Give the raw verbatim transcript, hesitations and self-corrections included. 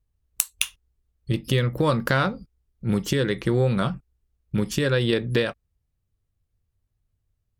I kin kwon kal, mucele ki bunga, mucele aye dek.